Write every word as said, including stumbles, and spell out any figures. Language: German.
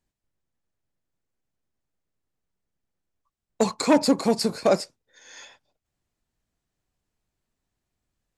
Oh Gott, oh Gott, oh Gott.